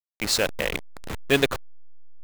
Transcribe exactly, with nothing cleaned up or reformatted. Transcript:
He said, hey. Then the